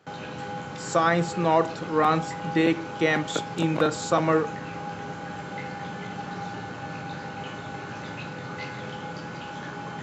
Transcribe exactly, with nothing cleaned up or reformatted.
Science North runs day camps in the summer.